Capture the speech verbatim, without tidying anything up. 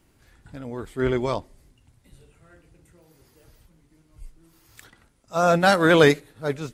and it works really well. Is it hard to control the depth when you're doing those groups? Uh, not really. I just